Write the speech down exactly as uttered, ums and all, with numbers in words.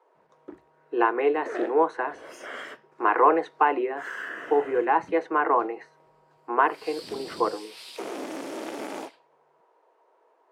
Lamelas sinuosas, marrones pálidas o violáceas marrones, margen uniforme.